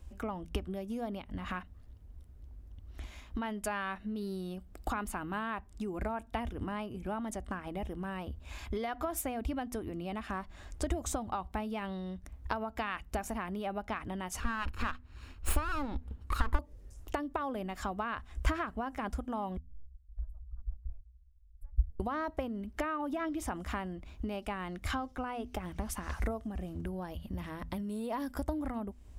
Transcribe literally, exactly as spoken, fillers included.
กล่องเก็บเนื้อเยื่อเนี่ยนะคะมันจะมีความสามารถอยู่รอดได้หรือไม่หรือว่ามันจะตายได้หรือไม่แล้วก็เซลล์ที่บรรจุอยู่นี้นะคะจะถูกส่งออกไปยังอวกาศจากสถานีอวกาศนานาชาติค่ะซึ่งเขาก็ตั้งเป้าเลยนะคะว่าถ้าหากว่าการทดลองถือว่าเป็นก้าวย่างที่สำคัญในการเข้าใกล้การรักษาโรคมะเร็งด้วยนะคะอันนี้ก็ต้องรอดู